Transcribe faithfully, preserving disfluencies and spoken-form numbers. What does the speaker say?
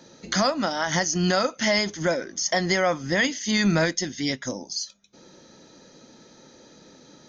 Tacoma has no paved roads and there are very few motor vehicles.